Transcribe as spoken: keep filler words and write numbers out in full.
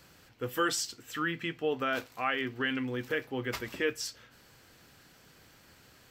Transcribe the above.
The first three people that I randomly pick will get the kits.